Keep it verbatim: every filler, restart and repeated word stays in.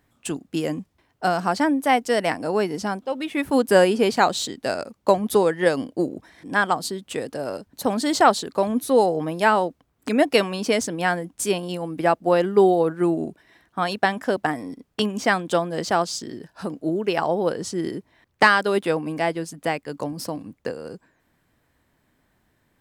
主编，呃，好像在这两个位置上都必须负责一些校史的工作任务。那老师觉得从事校史工作，我们要有没有给我们一些什么样的建议，我们比较不会落入好像一般刻板印象中的校史很无聊，或者是大家都会觉得我们应该就是在歌功颂德？